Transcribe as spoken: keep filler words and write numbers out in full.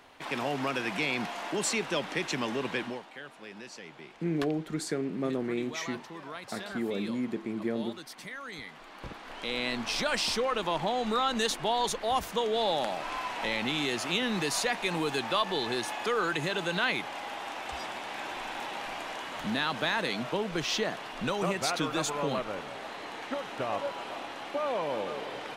home run of the game. We'll see if they'll pitch him a little bit more carefully in this A B. Um outro semanalmente aqui ou ali, dependendo. And just short of a home run, this ball's off the wall. And he is in the second with a double, his third hit of the night. Now batting, Bo Bichette. No hits to this point.